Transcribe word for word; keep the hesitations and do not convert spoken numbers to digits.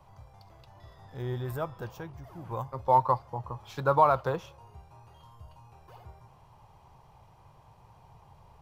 Et les herbes, t'as check du coup ou pas? Non, pas encore, pas encore. Je fais d'abord la pêche.